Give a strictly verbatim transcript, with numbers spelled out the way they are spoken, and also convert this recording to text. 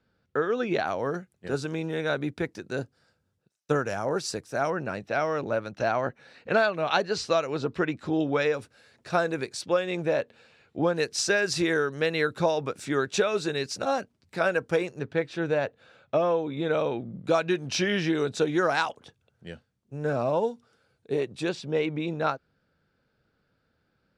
early hour yeah. doesn't mean you're going to be picked at the third hour, sixth hour, ninth hour, eleventh hour. And I don't know. I just thought it was a pretty cool way of kind of explaining that when it says here, many are called but few are chosen, it's not kind of painting the picture that, oh, you know, God didn't choose you and so you're out. Yeah. No, it just may be not